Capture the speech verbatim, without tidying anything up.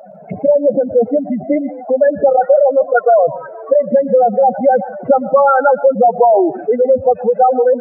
Extrañas el presión sistema, comença a recórrer el nostre cos. Fent sense les gràcies, se'n fa anar al fons del pou. I només pots posar el moment